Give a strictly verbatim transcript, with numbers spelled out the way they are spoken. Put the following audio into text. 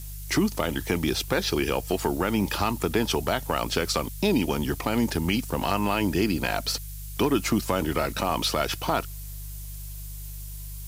TruthFinder can be especially helpful for running confidential background checks on anyone you're planning to meet from online dating apps. Go to truthfinder dot com slash pod.